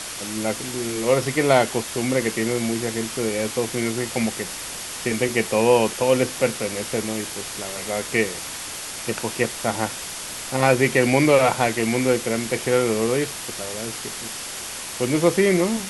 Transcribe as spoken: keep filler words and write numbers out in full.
La- ahora sí que la costumbre que tiene mucha gente de Estados Unidos es que como que sienten que todo, todo les pertenece, ¿no? Y pues la verdad que, que pues que, ajá. Ajá, sí, que el mundo, ajá, que el mundo literalmente gira alrededor de ellos, pues la verdad es que pues, pues no es así, ¿no?